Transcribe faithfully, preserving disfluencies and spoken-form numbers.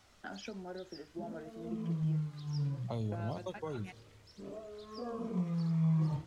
اشرب مره في الاسبوع، مرتين بالكتير. ايوه، ما ده فبتحكم كويس. يعني.